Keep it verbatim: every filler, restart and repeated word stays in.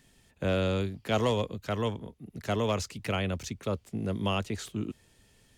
Karlo, Karlo, Karlovarský kraj například má těch